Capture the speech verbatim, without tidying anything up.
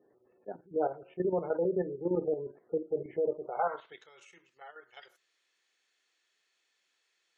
Yeah, yeah. She didn't want to have anything to do with him when he showed up at the house because she was married and had a